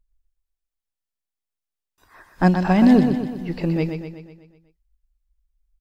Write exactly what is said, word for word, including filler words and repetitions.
And finally, you can make